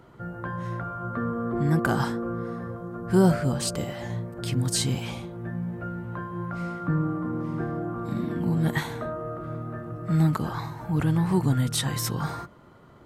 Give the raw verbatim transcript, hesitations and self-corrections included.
なんかふわふわして気持ちいい。ごめん、なんか俺の方が寝ちゃいそう。